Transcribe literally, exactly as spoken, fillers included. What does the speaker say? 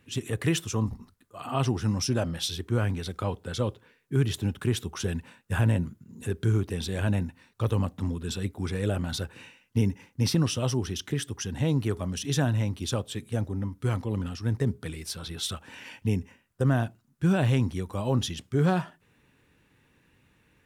ja Kristus on, asuu sinun sydämessäsi Pyhän Henkensä kautta ja sä oot yhdistynyt Kristukseen ja hänen pyhyytensä ja hänen katomattomuutensa, ikuiseen elämänsä, niin, niin sinussa asuu siis Kristuksen henki, joka on myös Isän henki, sä oot se ikään kuin Pyhän kolminaisuuden temppeli itse asiassa, niin tämä Pyhä Henki, joka on siis pyhä,